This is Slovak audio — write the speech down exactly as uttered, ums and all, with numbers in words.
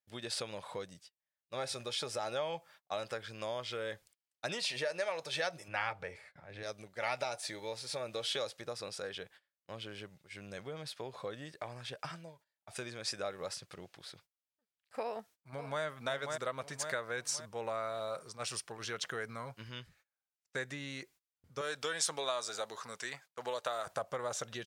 bude so mnou chodiť. No ja som došiel za ňou, ale tak, že no, že... A nič, žiad, nemalo to žiadny nábeh a žiadnu gradáciu. Vlastne som len došiel a spýtal som sa jej, že, no, že, že, že nebudeme spolu chodiť a ona, že áno. A vtedy sme si dali vlastne prvú pusu. Cool. Mo- moja najviac moja, dramatická moja, vec moja... bola s našou spolužiačkou jednou. Mm-hmm. Vtedy, do, do nej som bol naozaj zabuchnutý. To bola tá, tá prvá srdiečka